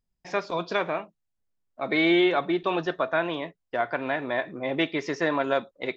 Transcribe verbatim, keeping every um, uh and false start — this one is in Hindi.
ऐसा सोच रहा था। अभी अभी तो मुझे पता नहीं है क्या करना है। मैं मैं भी किसी से मतलब एक